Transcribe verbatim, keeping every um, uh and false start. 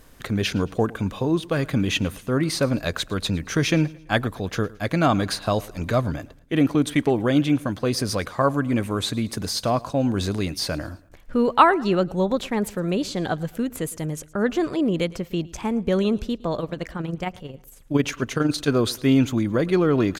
Commission report composed by a commission of thirty-seven experts in nutrition, agriculture, economics, health, and government. It includes people ranging from places like Harvard University to the Stockholm Resilience Center, who argue a global transformation of the food system is urgently needed to feed ten billion people over the coming decades. Which returns to those themes we regularly